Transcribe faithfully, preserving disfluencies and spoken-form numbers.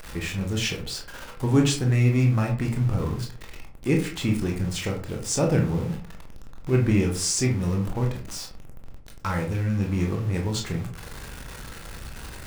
of the ships, of which the navy might be composed, if chiefly constructed of southern wood, would be of signal importance, either in the view of naval strength